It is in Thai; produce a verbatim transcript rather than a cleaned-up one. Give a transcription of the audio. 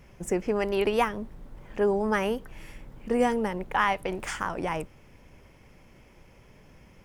หนังสือพิมพ์วันนี้หรือยังรู้ไหมเรื่องนั้นกลายเป็นข่าวใหญ่